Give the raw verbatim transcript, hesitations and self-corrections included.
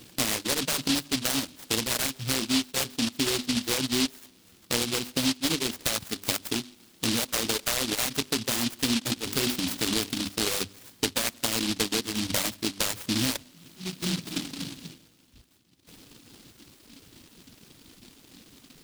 Uh, what about domestic violence? What about alcohol use, substance abuse, drug use? All of those things, none of those costs are captured, and yet are there all logical downstream implications for looking for the backbiting, belittling bastard Boston Hill?